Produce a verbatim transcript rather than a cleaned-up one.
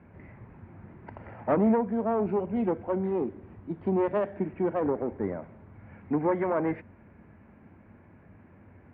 En inaugurant aujourd'hui le premier itinéraire culturel européen, nous voyons en effet